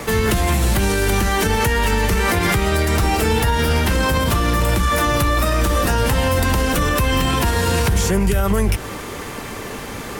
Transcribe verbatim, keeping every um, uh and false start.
Scendiamo in